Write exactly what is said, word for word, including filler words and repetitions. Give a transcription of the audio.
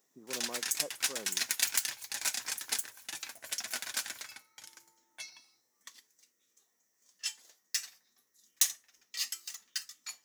He's one of my pet friends.